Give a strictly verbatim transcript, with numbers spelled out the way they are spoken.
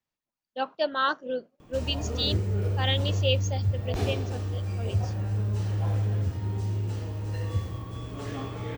Doctor Mark Rubinstein currently serves as the president of the college.